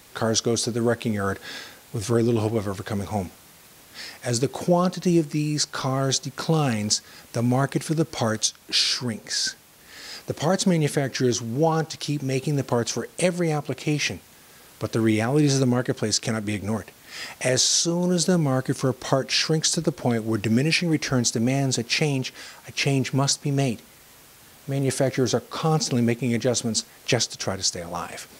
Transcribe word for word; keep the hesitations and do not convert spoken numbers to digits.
Cars goes to the wrecking yard with very little hope of ever coming home. As the quantity of these cars declines, the market for the parts shrinks. The parts manufacturers want to keep making the parts for every application, but the realities of the marketplace cannot be ignored. As soon as the market for a part shrinks to the point where diminishing returns demands a change, a change must be made. Manufacturers are constantly making adjustments just to try to stay alive.